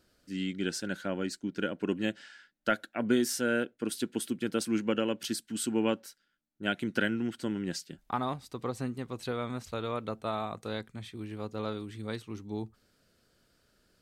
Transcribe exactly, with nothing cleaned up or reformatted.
kde se nechávají skútry a podobně, tak aby se prostě postupně ta služba dala přizpůsobovat nějakým trendům v tom městě. Ano, stoprocentně potřebujeme sledovat data a to, jak naši uživatelé využívají službu.